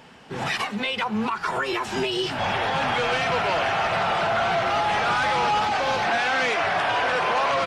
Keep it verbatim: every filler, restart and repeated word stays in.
You have made a mockery of me. Unbelievable.